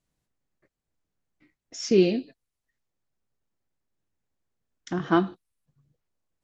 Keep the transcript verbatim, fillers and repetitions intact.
Sí, ajá.